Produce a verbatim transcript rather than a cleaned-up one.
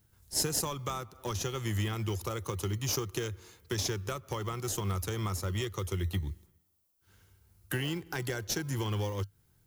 سه سال بعد عاشق ویویان دختر کاتولیکی شد که به شدت پایبند سنت‌های مذهبی کاتولیکی بود. گرین اگرچه دیوانه‌وار